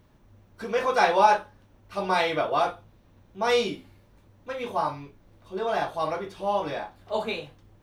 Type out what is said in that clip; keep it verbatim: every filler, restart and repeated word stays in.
คือไม่เข้าใจว่าทำไมแบบว่าไม่ไม่มีความเขาเรียกว่าอะไรความรับผิดชอบเลยอะโอเค